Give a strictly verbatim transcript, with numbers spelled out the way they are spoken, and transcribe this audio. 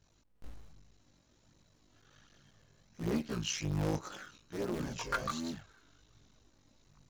Виктор Щенок, первая часть.